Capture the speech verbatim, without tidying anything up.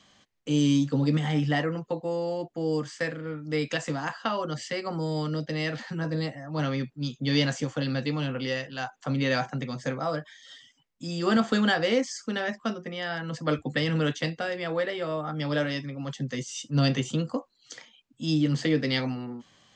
y como que me aislaron un poco por ser de clase baja o no sé, como no tener, no tener, bueno, mi- mi- yo había nacido fuera del matrimonio, en realidad la familia era bastante conservadora. Y bueno, fue una vez, fue una vez cuando tenía, no sé, para el cumpleaños número ochenta de mi abuela, yo a mi abuela ahora ya tiene como ochenta y noventa y cinco y yo no sé, yo tenía como